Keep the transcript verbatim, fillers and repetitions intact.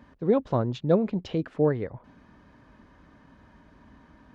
The real plunge no one can take for you.